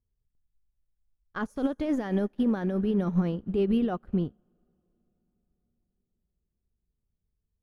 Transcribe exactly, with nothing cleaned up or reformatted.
আচলতে জানকী মানৱী নহয়, দেৱী লক্ষ্মী।